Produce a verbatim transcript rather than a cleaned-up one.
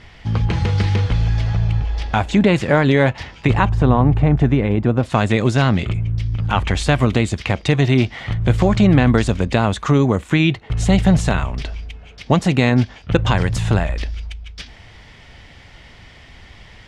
A few days earlier, the Absalon came to the aid of the Faize Ozami. After several days of captivity, the fourteen members of the dhow's crew were freed, safe and sound. Once again, the pirates fled.